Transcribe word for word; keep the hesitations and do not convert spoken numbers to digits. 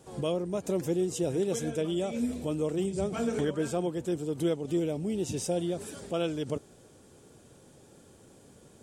Va a haber más transferencias de la Secretaría cuando rindan, porque pensamos que esta infraestructura deportiva era muy necesaria para el departamento.